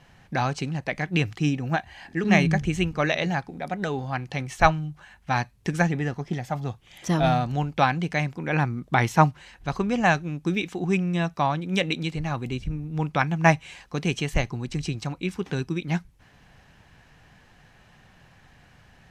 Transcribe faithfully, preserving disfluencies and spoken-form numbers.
Đó chính là tại các điểm thi, đúng không ạ? Lúc này ừ. các thí sinh có lẽ là cũng đã bắt đầu hoàn thành xong, và thực ra thì bây giờ có khi là xong rồi. Dạ vâng. uh, Môn toán thì các em cũng đã làm bài xong. Và không biết là quý vị phụ huynh có những nhận định như thế nào về đề thi môn toán năm nay, có thể chia sẻ cùng với chương trình trong ít phút tới quý vị nhé.